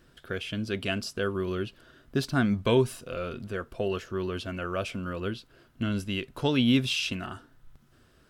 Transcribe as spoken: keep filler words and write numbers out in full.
Christians against their rulers, this time both uh, their Polish rulers and their Russian rulers, known as the Koliyivshchina.